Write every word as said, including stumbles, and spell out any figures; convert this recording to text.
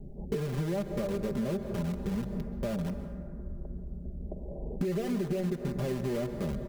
It is the essay that most comes from Mister Stone. He then began to compose the essay.